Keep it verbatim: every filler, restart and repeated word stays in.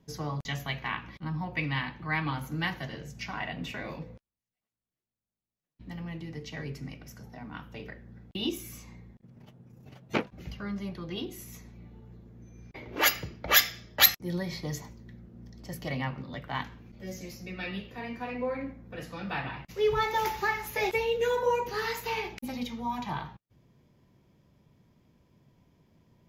soil just like that. And I'm hoping that grandma's method is tried and true. Then I'm gonna do the cherry tomatoes because they're my favorite. This turns into this. Delicious. Just kidding, I wouldn't like that. This used to be my meat cutting cutting board, but it's going bye-bye. We want no plastic! Say no more plastic! Set it to water.